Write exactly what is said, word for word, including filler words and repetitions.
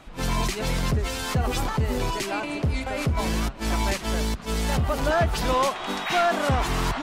Ovviamente dalla parte dell'Azio, il palleggio per